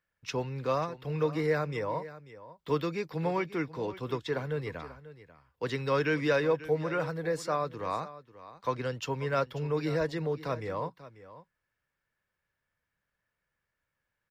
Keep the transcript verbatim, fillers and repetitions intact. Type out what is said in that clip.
좀가 동록이 해하며 도둑이 구멍을 뚫고 도둑질하느니라. 오직 너희를 위하여 보물을 하늘에 쌓아두라. 거기는 좀이나 동록이 해하지 못하며